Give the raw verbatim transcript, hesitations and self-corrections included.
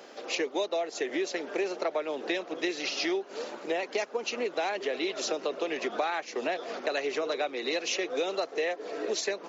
Chegou da hora de serviço, a empresa trabalhou um tempo, desistiu, né, que é a continuidade ali de Santo Antônio de Baixo, né, aquela região da Gameleira, chegando até o centro